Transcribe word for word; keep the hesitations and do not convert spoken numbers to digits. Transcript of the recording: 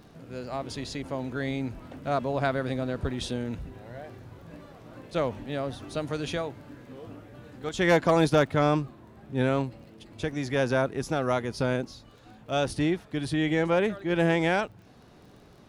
The, obviously Seafoam Green, uh, but we'll have everything on there pretty soon. All right. So, you know, something for the show. Go check out Callings dot com. You know, check these guys out. It's not rocket science. Uh, Steve, good to see you again, buddy. Good to hang out.